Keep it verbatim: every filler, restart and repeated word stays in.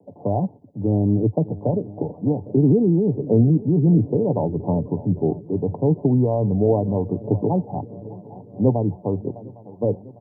craft, then it's like a credit score. Yes, it really is. And you, you hear me say that all the time for people. The closer we are, the more I know that life happens. Nobody's perfect. But